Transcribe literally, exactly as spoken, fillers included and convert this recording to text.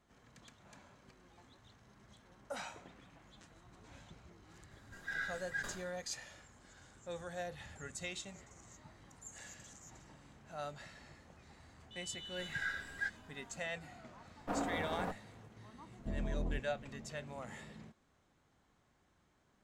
Call that the T R X overhead rotation. Um, basically, we did ten straight on, and then we opened it up and did ten more.